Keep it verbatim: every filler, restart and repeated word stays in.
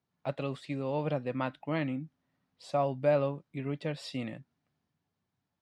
Ha traducido obras de Matt Groening, Saul Bellow y Richard Sennett.